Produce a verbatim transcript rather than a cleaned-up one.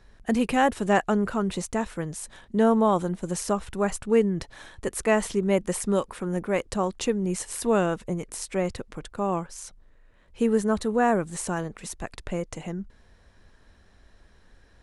and he cared for their unconscious deference no more than for the soft west wind that scarcely made the smoke from the great tall chimneys swerve in its straight upward course. He was not aware of the silent respect paid to him.